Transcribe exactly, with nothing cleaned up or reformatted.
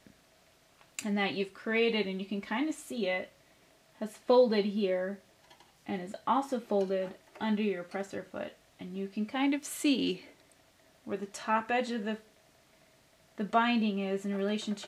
and that you've created, and you can kind of see it, has folded here and is also folded under your presser foot. And you can kind of see where the top edge of the, the binding is in relation to